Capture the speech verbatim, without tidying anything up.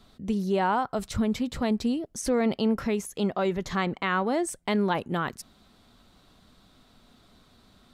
The year of twenty twenty saw an increase in overtime hours and late nights.